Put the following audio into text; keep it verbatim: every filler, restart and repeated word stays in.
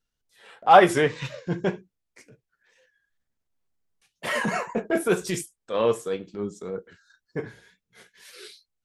Ay, sí. Eso es chistoso incluso.